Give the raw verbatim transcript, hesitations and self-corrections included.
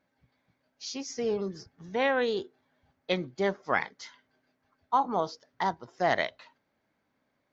She seems very indifferent, almost apathetic.